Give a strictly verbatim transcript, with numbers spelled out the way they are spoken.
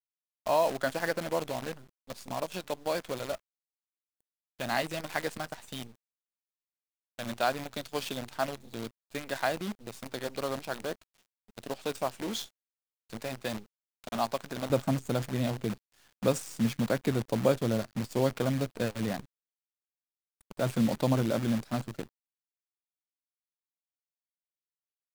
اه وكان في حاجه تانية برضو عاملينها بس معرفش اتطبقت ولا لا. كان عايز يعمل حاجه اسمها تحسين. يعني انت عادي ممكن تخش الامتحان وت- وتنجح عادي، بس انت جايب درجه مش عاجباك بتروح تدفع فلوس تمتحن تاني. انا اعتقد الماده ب خمسة آلاف جنيه او كده، بس مش متاكد اتطبقت ولا لا، بس هو الكلام ده اتقال يعني، اتقال في المؤتمر اللي قبل الامتحانات وكده.